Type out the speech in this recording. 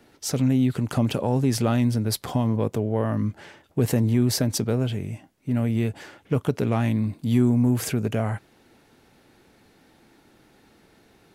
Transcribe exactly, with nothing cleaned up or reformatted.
suddenly you can come to all these lines in this poem about the worm with a new sensibility. You know, you look at the line, you move through the dark.